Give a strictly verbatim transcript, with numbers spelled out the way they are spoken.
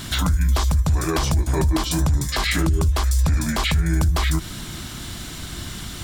trees, plants with others in your share, daily change your